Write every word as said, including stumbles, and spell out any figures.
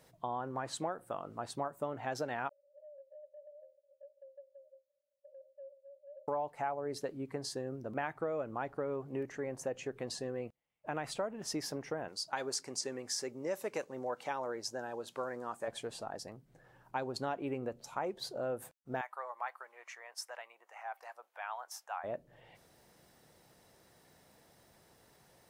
on my smartphone. My smartphone has an app for all calories that you consume, the macro and micronutrients that you're consuming. And I started to see some trends. I was consuming significantly more calories than I was burning off exercising. I was not eating the types of macro or micronutrients that I needed to have to have a balanced diet.